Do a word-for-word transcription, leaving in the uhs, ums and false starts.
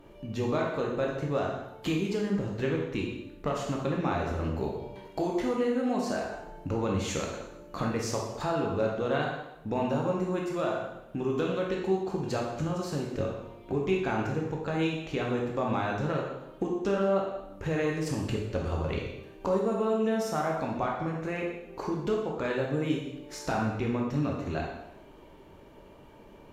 जोगाड़ कर पारिथिबा केही जने भद्र व्यक्ति प्रश्न कले मायाधरन को कोठे ओलेबे मौसा भुवनेश्वर खंडे सफा लुगा द्वारा बंधाबंधी होइथिबा मृदंगटी को खूब जत्नर सहित गोटे कांधरे पकाई ठिया होइथिबा मायाधर उत्तर फेराइले संक्षिप्त भावरे कहवा बाहुल्य सारा कंपार्टमेंट रे खुद पकाइला भली स्थानटे मध्य नथिला।